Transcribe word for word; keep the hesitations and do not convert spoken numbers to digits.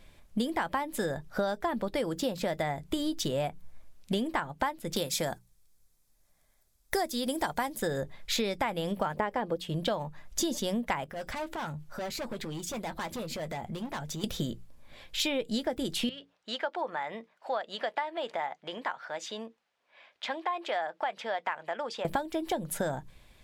领导班子和干部队伍建设的第一节，领导班子建设。各级领导班子是带领广大干部群众进行改革开放和社会主义现代化建设的领导集体，是一个地区、一个部门或一个单位的领导核心，承担着贯彻党的路线方针政策，